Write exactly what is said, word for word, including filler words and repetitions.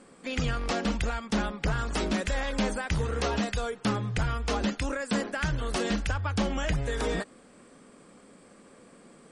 Pineando en un plan, plan, plan. Si me dejan esa curva le doy pam, pam. ¿Cuál es tu receta? No sé, está pa' comerte bien.